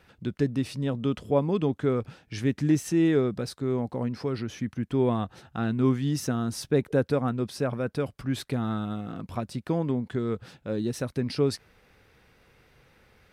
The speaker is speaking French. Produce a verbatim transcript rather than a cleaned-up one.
de peut-être définir deux, trois mots. Donc, euh, je vais te laisser, euh, parce que, encore une fois, je suis plutôt un, un novice, un spectateur, un observateur plus qu'un pratiquant. Donc, il euh, euh, y a certaines choses